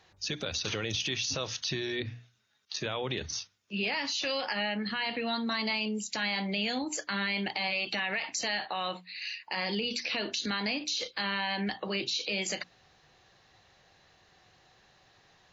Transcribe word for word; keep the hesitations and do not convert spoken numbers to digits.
Super. So do you want to introduce yourself to to our audience? Yeah, sure. Um, hi, everyone. My name's Diane Nield. I'm a director of uh, Lead Coach Manage, um, which is a